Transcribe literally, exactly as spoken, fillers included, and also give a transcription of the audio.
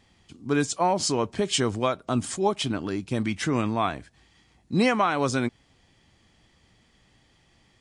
but it's also a picture of what, unfortunately, can be true in life. Nehemiah was an